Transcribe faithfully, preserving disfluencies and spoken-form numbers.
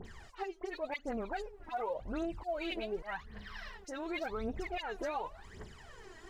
하이힐과 같은 룩은 바로 눈, 코, 입입니다. 제목에서 보니 특이하죠?